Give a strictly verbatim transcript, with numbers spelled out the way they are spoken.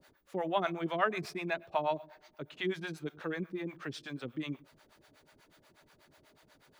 For one, we've already seen that Paul accuses the Corinthian Christians of being